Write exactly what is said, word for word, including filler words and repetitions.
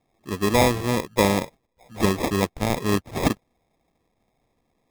Le village de Belchilapa est situé